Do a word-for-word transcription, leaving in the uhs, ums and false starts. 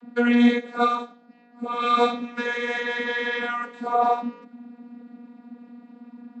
America, America.